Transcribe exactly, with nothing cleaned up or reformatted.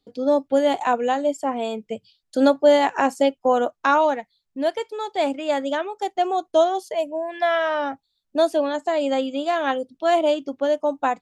tú no puedes hablarle a esa gente, tú no puedes hacer coro. Ahora, no es que tú no te rías, digamos que estemos todos en una, no sé, una salida y digan algo, tú puedes reír, tú puedes compartir.